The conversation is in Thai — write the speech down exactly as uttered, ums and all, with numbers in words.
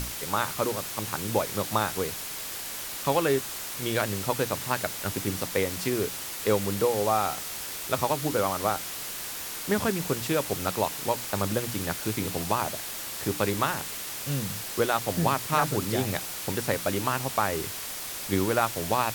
มากเขาดูคำถามนี้บ่อยมากๆเว้ยเขาก็เลยมีอันหนึ่งเขาเคยสัมภาษณ์กับหนังสือพิมพ์สเปนชื่อเอลมุนโดว่าแล้วเขาก็พูดไปประมาณว่าไม่ค่อยมีคนเชื่อผมนักหรอกว่าแต่มันเป็นเรื่องจริงนะคือสิ่งที่ผมวาดอ่ะคือปริมาตรเวลาผมวาดภาพหุ่นนิ่งอ่ะผมจะใส่ปริมาตรเข้าไปหรือเวลาผมวาด